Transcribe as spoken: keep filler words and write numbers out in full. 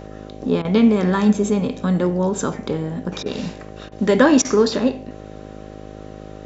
Yeah, then there are lines, isn't it, on the walls of the, okay. The door is closed, right?